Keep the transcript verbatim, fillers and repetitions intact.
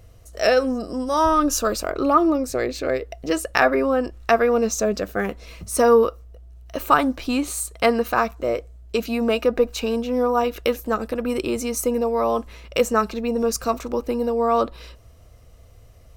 a long story short, long, long story short, just everyone, everyone is so different. So find peace in the fact that if you make a big change in your life, it's not going to be the easiest thing in the world. It's not going to be the most comfortable thing in the world.